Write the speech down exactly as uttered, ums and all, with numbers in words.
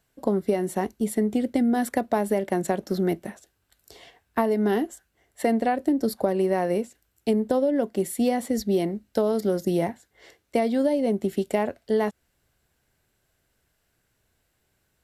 confianza y sentirte más capaz de alcanzar tus metas. Además, centrarte en tus cualidades, en todo lo que sí haces bien todos los días, te ayuda a identificar las